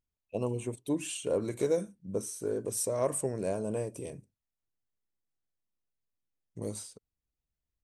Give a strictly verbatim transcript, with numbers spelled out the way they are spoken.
انا ما شفتوش قبل كده، بس بس عارفه من الاعلانات يعني. بس